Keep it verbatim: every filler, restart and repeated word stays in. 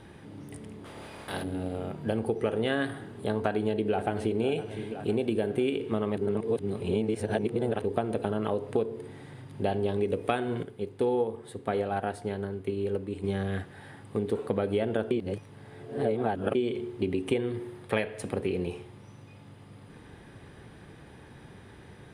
Dan kuplernya yang tadinya di belakang sini ini diganti manometer output. Ini diserahkan tekanan output, dan yang di depan itu supaya larasnya nanti lebihnya untuk kebagian rati berarti dibikin flat seperti ini.